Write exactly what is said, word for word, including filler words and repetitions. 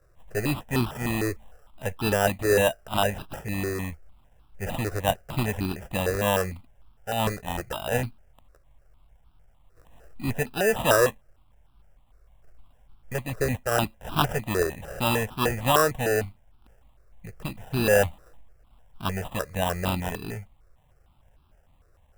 recently a good idea as to the sort of activity that's going on on eBay. You can also look at things by categories. So, for example, you click here on this drop-down menu,